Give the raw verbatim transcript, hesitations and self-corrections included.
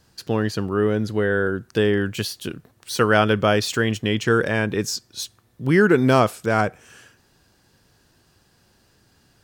exploring some ruins where they're just surrounded by strange nature. And it's weird enough that